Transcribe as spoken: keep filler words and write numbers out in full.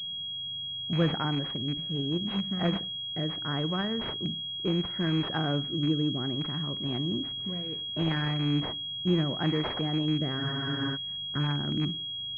was on the same page mm-hmm. as as I was in terms of really wanting to help nannies. Right. And, you know, understanding that um,